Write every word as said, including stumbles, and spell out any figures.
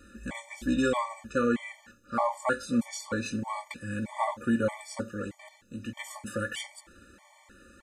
In this video, I'll tell you how fractional isolation works and how Credo separates into different fractions.